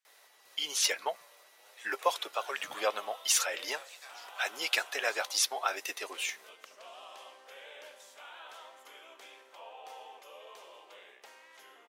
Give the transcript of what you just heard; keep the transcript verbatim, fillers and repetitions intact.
Initialement, le porte-parole du gouvernement israélien a nié qu'un tel avertissement avait été reçu.